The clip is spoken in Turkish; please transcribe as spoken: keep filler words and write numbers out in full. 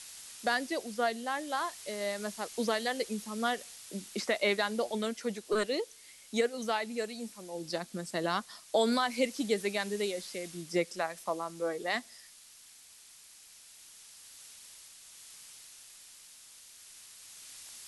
Bence uzaylılarla e, mesela uzaylılarla insanlar işte evrende onların çocukları yarı uzaylı yarı insan olacak mesela. Onlar her iki gezegende de yaşayabilecekler falan böyle.